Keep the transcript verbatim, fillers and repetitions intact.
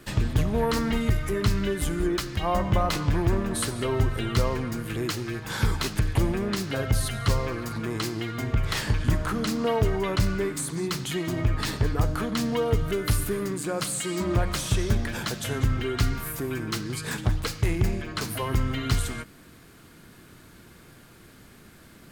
You wanna meet in misery, parked by the moon, so low and lovely, with the moon that's above me. You couldn't know what makes me dream, and I couldn't word the things I've seen, like the shake of trembling things, like the ache of unused